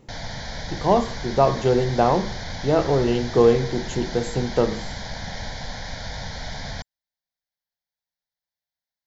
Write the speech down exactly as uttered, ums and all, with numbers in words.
Because without drilling down, we are only going to treat the symptoms.